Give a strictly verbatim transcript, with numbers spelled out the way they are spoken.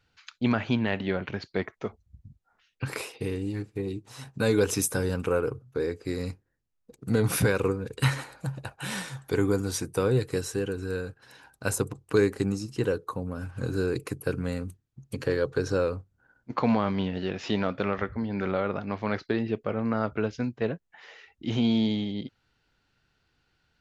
imaginario al respecto. Ok, ok. Da igual si está bien raro, puede que me enferme. Pero igual no sé todavía qué hacer, o sea, hasta pu- puede que ni siquiera coma, o sea, qué tal me, me caiga pesado. Como a mí ayer, sí, no te lo recomiendo, la verdad, no fue una experiencia para nada placentera. Y,